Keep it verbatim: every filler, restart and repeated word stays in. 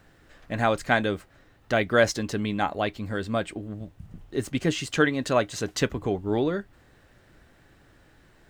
and how it's kind of digressed into me not liking her as much. It's because she's turning into like just a typical ruler.